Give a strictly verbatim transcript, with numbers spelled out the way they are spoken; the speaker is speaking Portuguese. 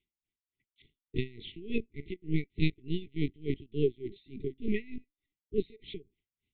é, sua, aqui no WhatsApp nove oito oito, doze, oito cinco oito seis, você me chama.